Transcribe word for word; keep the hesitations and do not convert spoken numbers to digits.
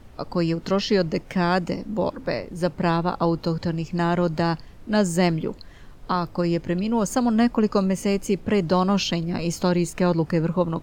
koji je utrošio dekade borbe za prava autohtonih naroda na zemlju, a koji je preminuo samo nekoliko meseci pre donošenja istorijske odluke Vrhovnog